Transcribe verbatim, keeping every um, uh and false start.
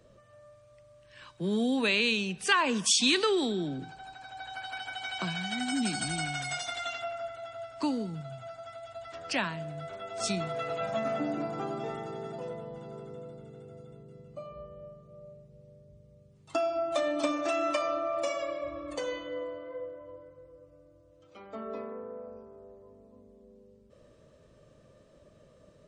无为在其路，儿女共沾巾。